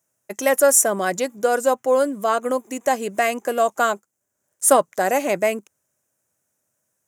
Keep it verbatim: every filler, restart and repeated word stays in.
एकल्याचो समाजीक दर्जो पळोवन वागणूक दिता ही बँक लोकांक. सोबता रे हें बँकेक!